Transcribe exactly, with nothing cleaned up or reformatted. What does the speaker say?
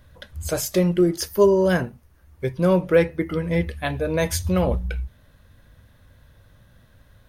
sustained to its full length, with no break between it and the next note.